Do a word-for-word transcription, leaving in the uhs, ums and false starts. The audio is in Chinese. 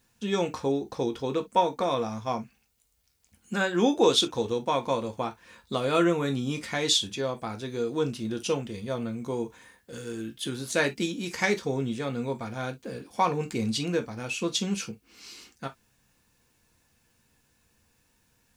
是用口口头的报告啦哈。那如果是口头报告的话，老幺认为你一开始就要把这个问题的重点要能够呃，就是在第一开头你就要能够把它呃画龙点睛的把它说清楚啊。